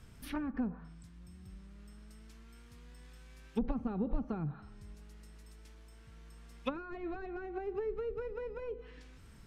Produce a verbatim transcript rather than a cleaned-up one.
Fraca. Vou passar, vou passar. Vai, vai, vai, vai, vai, vai, vai, vai, vai.